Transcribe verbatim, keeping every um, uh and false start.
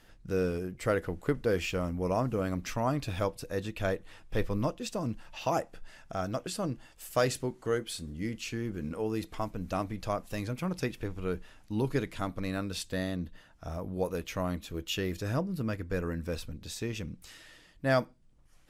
the Trader Cobb Crypto Show and what I'm doing, I'm trying to help to educate people, not just on hype, uh, not just on Facebook groups and YouTube and all these pump and dumpy type things. I'm trying to teach people to look at a company and understand uh, what they're trying to achieve to help them to make a better investment decision. Now,